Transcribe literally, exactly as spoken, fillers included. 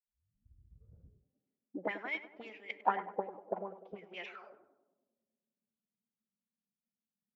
Давай первый альбом "Руки вверх".